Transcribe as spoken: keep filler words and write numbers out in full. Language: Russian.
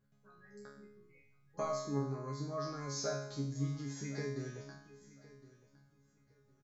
Пасмурно, возможны осадки в виде фрикаделек.